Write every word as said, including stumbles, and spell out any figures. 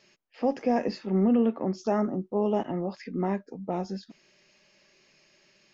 Vodka is vermoedelijk ontstaan in Polen en wordt gemaakt op basis van